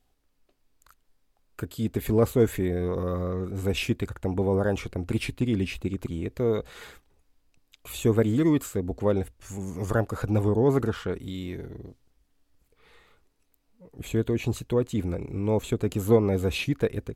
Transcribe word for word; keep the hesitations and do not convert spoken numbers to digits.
какие-то философии э, защиты, как там бывало раньше, там три четыре или четыре три. Это все варьируется буквально в, в, в рамках одного розыгрыша, и все это очень ситуативно. Но все-таки зонная защита — это